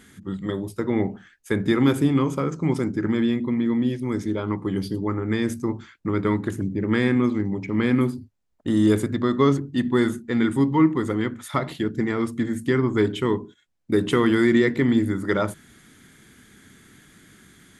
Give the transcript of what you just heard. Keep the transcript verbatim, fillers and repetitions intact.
pues me gusta como sentirme así, ¿no? ¿Sabes? Como sentirme bien conmigo mismo, decir, ah, no, pues yo soy bueno en esto, no me tengo que sentir menos, ni mucho menos, y ese tipo de cosas. Y pues en el fútbol, pues a mí me pasaba que yo tenía dos pies izquierdos, de hecho, de hecho yo diría que mis desgracias